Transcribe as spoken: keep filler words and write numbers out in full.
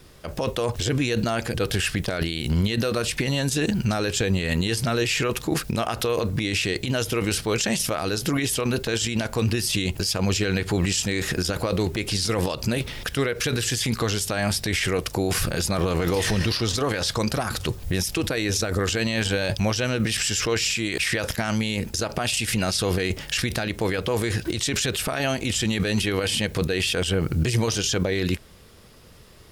Po to, żeby jednak do tych szpitali nie dodać pieniędzy, na leczenie nie znaleźć środków, no a to odbije się i na zdrowiu społeczeństwa, ale z drugiej strony też i na kondycji samodzielnych publicznych zakładów opieki zdrowotnej, które przede wszystkim korzystają z tych środków z Narodowego Funduszu Zdrowia, z kontraktu. Więc tutaj jest zagrożenie, że możemy być w przyszłości świadkami zapaści finansowej szpitali powiatowych i czy przetrwają i czy nie będzie właśnie podejścia, że być może trzeba je likwidować.